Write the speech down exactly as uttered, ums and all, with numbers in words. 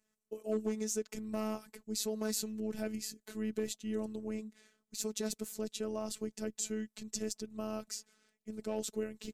On wingers that can mark. We saw Mason Wood have his career best year on the wing. We saw Jasper Fletcher last week take two contested marks in the goal square and kick